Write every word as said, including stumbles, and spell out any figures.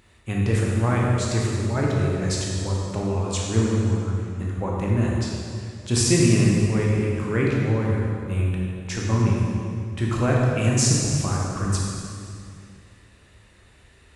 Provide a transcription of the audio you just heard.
and different writers differed widely as to what the laws really were and what they meant. Justinian employed a great lawyer named Tribonian to collect and simplify the principle.